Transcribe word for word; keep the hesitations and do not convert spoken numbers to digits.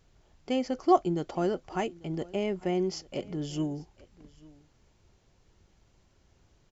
there is a clog in the Toilet Pipe and the Air Vents at the zoo